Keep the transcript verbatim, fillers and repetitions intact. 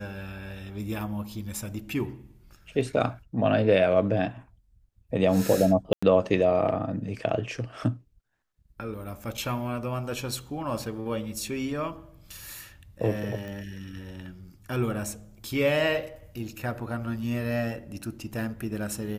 eh, vediamo chi ne sa di più. Ci sta, buona idea, va bene. Vediamo un po' le nostre doti da- di calcio. Allora, facciamo una domanda a ciascuno, se vuoi inizio io. Ok. Eh, allora, s- chi è il capocannoniere di tutti i tempi della Serie